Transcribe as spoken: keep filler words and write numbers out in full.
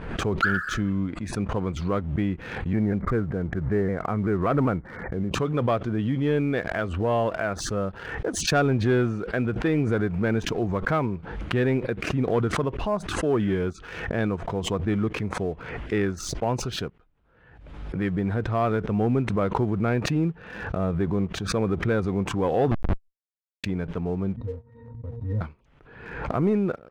talking to Eastern Province Rugby Union President there, Andre Rademan, and we're talking about the union as well as uh, its challenges and the things that it managed to overcome, getting a clean audit for the past four years, and of course what they're looking for is sponsorship. They've been hit hard at the moment by COVID nineteen. Uh, they're going to, some of the players are going to, well, all the at the moment. Yeah. I mean,